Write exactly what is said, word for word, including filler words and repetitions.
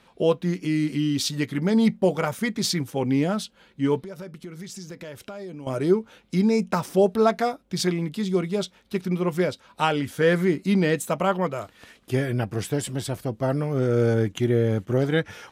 ότι η, η συγκεκριμένη υπογραφή της συμφωνίας, η οποία θα επικυρωθεί στις δεκαεφτά Ιανουαρίου, είναι η ταφόπλακα της ελληνικής γεωργίας και κτηνοτροφίας. Αληθεύει, είναι έτσι τα πράγματα? Και να προσθέσουμε σε αυτό πάνω, ε, κύριε Πρόεδρε,